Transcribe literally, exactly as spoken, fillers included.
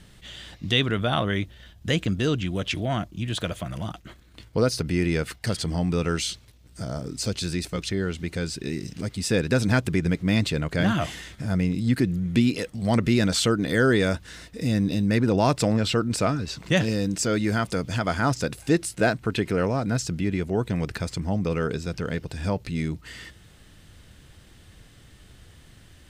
David or Valerie, they can build you what you want. You just got to find the lot. Well, that's the beauty of custom home builders, uh, such as these folks here, is because, it, like you said, it doesn't have to be the McMansion, okay? No. I mean, you could be want to be in a certain area, and, and maybe the lot's only a certain size. Yeah. And so you have to have a house that fits that particular lot, and that's the beauty of working with a custom home builder, is that they're able to help you